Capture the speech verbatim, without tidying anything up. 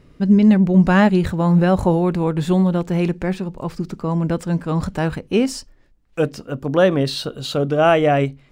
met minder bombarie gewoon wel gehoord worden zonder dat de hele pers erop af toe te komen dat er een kroongetuige is? Het, het probleem is, zodra jij